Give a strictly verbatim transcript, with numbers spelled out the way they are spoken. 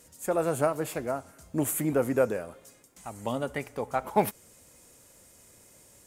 se ela já já vai chegar no fim da vida dela. A banda tem que tocar com